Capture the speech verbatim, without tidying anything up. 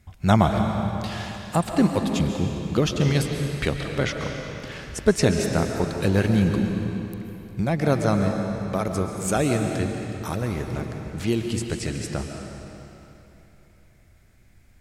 namawiam. A w tym odcinku gościem jest Piotr Peszko, specjalista od e-learningu. Nagradzany, bardzo zajęty, ale jednak wielki specjalista.